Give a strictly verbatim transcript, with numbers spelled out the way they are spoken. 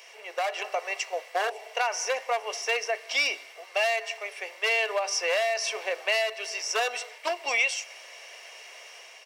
unidade juntamente com o povo, trazer para vocês aqui o médico, o enfermeiro, o A C S, o remédio, os exames, tudo isso